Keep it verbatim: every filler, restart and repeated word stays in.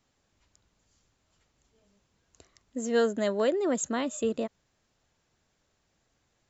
звездные войны восьмая серия